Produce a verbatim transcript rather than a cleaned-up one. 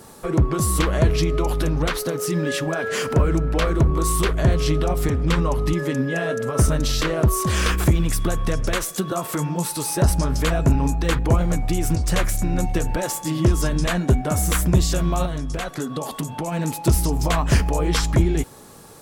Boy, du bist so edgy, doch den Rap-Style ziemlich wack. Boy, du Boy, du bist so edgy, da fehlt nur noch die Vignette. Was ein Scherz, Phoenix bleibt der Beste, dafür musst du's erstmal werden. Und der Boy mit diesen Texten nimmt der Beste hier sein Ende. Das ist nicht einmal ein Battle, doch du Boy nimmst es so wahr. Boy, ich spiele